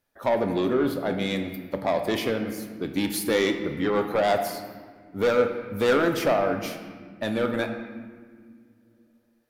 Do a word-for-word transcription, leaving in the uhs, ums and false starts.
I call them looters. I mean, the politicians, the deep state, the bureaucrats, they're, they're in charge, and they're gonna